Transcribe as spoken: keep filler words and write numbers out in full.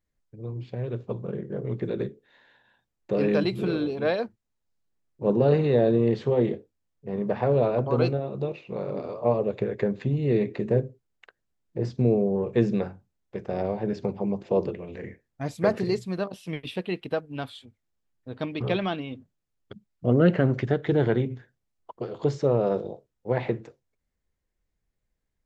انا مش عارف والله بيعملوا كده ليه. انت ليك طيب. في القرايه؟ والله يعني شوية، يعني بحاول على قد ما قريت؟ انا اقدر آه، اقرا كده. كان في كتاب اسمه إزمة، بتاع واحد اسمه محمد فاضل ولا ايه. انا كان سمعت في الاسم ده بس مش فاكر الكتاب نفسه. ده كان آه. بيتكلم عن ايه؟ والله كان كتاب كده غريب. قصة واحد